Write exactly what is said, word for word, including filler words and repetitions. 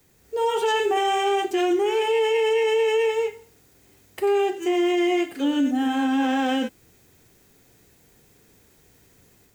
dont je m'étonnais que des grenades.